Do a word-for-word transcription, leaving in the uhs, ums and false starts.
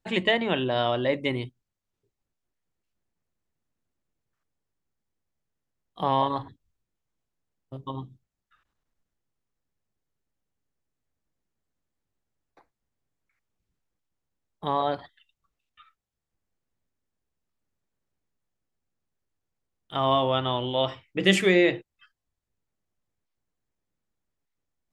اكل تاني ولا ولا ايه الدنيا؟ اه. اه. اه. اه وانا والله بتشوي ايه؟